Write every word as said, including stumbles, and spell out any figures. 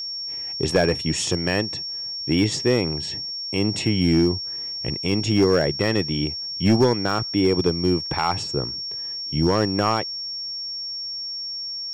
is that if you cement these things into you and into your identity, you will not be able to move past them. You are not